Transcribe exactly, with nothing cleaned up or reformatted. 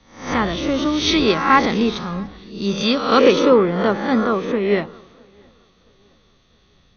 下的税收事业发展历程，以及河北税务人的奋斗岁月。